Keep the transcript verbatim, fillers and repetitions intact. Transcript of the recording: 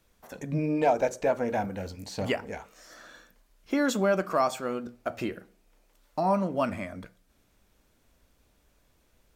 No, that's definitely a dime a dozen. So yeah. yeah. Here's where the crossroads appear. On one hand,